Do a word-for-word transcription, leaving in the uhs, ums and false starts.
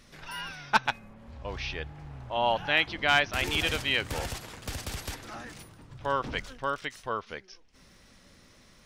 Oh shit. Oh, thank you guys. I needed a vehicle. Perfect, perfect, perfect.